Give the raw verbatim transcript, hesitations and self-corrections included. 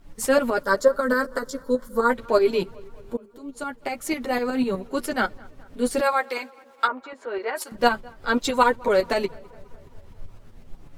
Sir वताच्या कडार ताची खूब वाट पळयली पूण तुमचो टॅक्सी ड्रायव्हर येवंकूच ना. दुसऱ्या वाटेन आमची सोयऱ्यां सुद्दां आमची वाट पळयतालीं.